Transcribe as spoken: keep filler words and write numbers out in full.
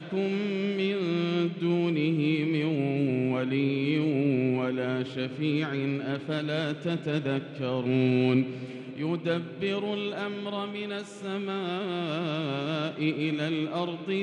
من دونه من ولي ولا شفيع أفلا تتذكرون يدبر الأمر من السماء إلى الأرض